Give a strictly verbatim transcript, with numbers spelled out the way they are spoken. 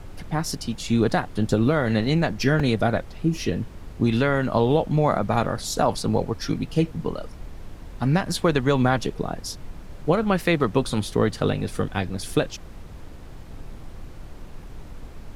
capacity to adapt and to learn. And in that journey of adaptation, we learn a lot more about ourselves and what we're truly capable of. And that's where the real magic lies. One of my favorite books on storytelling is from Agnes Fletcher.